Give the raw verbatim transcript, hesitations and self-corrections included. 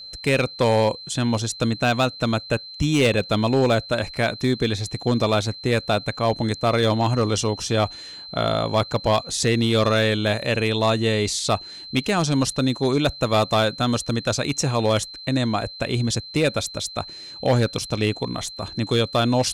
kertoo semmoisista, mitä ei välttämättä tiedetä. Mä luulen, että ehkä tyypillisesti kuntalaiset tietää, että kaupunki tarjoaa mahdollisuuksia äh, vaikkapa senioreille eri lajeissa. Mikä on semmoista niin kuin yllättävää tai tämmöistä, mitä sä itse haluaisit enemmän, että ihmiset tietäisi tästä ohjatusta liikunnasta? Niin kuin jotain